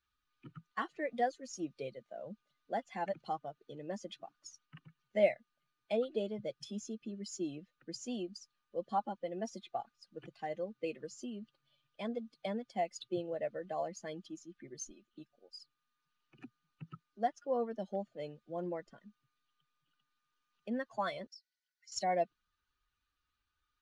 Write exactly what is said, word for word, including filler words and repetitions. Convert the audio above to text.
After it does receive data, though, let's have it pop up in a message box. There, any data that T C P receive receives will pop up in a message box with the title, data received, and the, and the text being whatever dollar sign T C P receive equals. Let's go over the whole thing one more time. In the client, we start up